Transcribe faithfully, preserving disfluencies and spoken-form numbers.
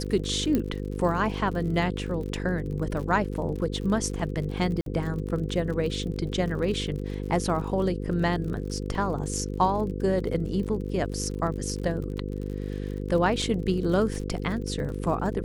could shoot, for I have a natural turn with a rifle which must have been handed down from generation to generation, as our holy commandments tell us all good and evil gifts are bestowed. Though I should be loath to answer, for other